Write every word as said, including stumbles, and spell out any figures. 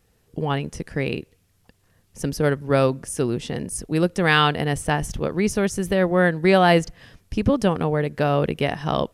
wanting to create some sort of rogue solutions. We looked around and assessed what resources there were and realized people don't know where to go to get help